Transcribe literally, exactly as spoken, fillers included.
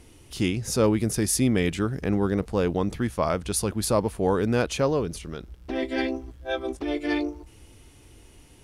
key. So we can say C major, and we're going to play one three five, just like we saw before in that cello instrument. Speaking, Evan speaking.